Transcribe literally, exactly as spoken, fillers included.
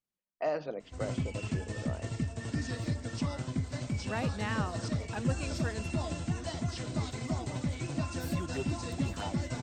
as an expression of human rights. Right now, I'm looking for